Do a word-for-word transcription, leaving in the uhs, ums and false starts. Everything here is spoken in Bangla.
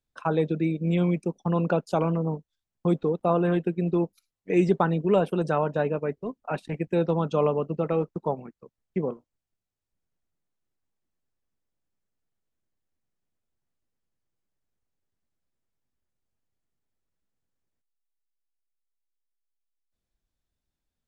খালে যদি নিয়মিত খনন কাজ চালানো হইতো, তাহলে হয়তো কিন্তু এই যে পানিগুলো আসলে যাওয়ার জায়গা পাইতো, আর সেক্ষেত্রে তোমার জলাবদ্ধতাটাও একটু কম হইতো। কি বলো?